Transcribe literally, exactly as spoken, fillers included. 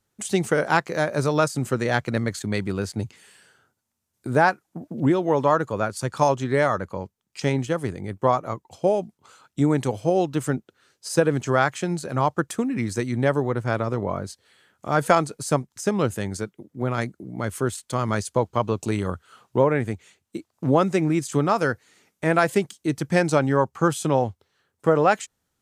Interesting for as a lesson for the academics who may be listening. That real-world article, that Psychology Today article, changed everything. It brought a whole you into a whole different set of interactions and opportunities that you never would have had otherwise. I found some similar things that when I my first time I spoke publicly or wrote anything, one thing leads to another, and I think it depends on your personal predilection.